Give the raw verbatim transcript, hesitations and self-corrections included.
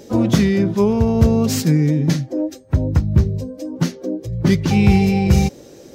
de você e que